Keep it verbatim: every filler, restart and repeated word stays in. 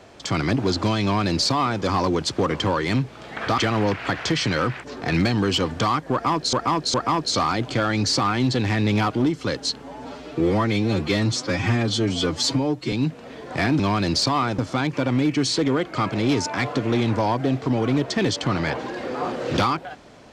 Tournament was going on inside the Hollywood Sportatorium. D O C general practitioner and members of D O C were, outs were, outs were outside carrying signs and handing out leaflets, warning against the hazards of smoking, and on inside the fact that a major cigarette company is actively involved in promoting a tennis tournament. D O C